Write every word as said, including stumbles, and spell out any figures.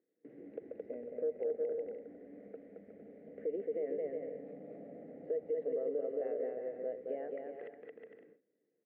and purple. Pretty thin. It's like this one, but a little fatter, but yeah.